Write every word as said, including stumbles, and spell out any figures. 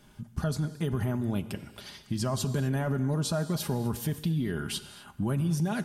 President Abraham Lincoln. He's also been an avid motorcyclist for over fifty years. When he's not